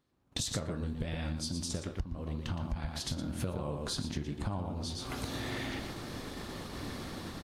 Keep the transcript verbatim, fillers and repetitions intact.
discover new bands instead of promoting Tom Paxton and Phil Ochs and Judy Collins.